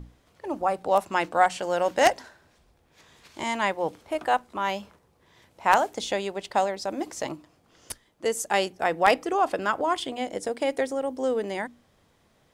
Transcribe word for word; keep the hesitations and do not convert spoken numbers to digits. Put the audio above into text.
I'm going to wipe off my brush a little bit, and I will pick up my palette to show you which colors I'm mixing. This, I, I wiped it off. I'm not washing it. It's okay if there's a little blue in there.